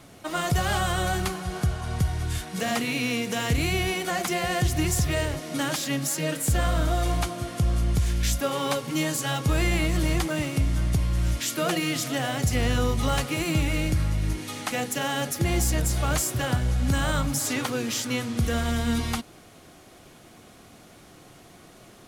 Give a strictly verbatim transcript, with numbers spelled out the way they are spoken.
Рамадан, дари, дари надежды свет нашим сердцам, чтоб не забыли мы, что лишь для дел благих этот месяц поста нам Всевышним дан.